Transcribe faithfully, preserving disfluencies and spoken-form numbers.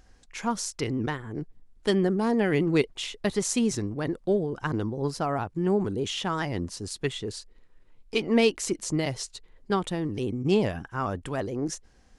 trust in man than the manner in which, at a season when all animals are abnormally shy and suspicious, it makes its nest not only near our dwellings,